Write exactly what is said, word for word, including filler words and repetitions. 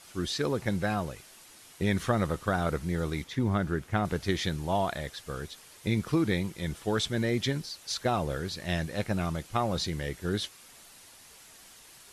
through Silicon Valley. In front of a crowd of nearly two hundred competition law experts, including enforcement agents, scholars, and economic policymakers,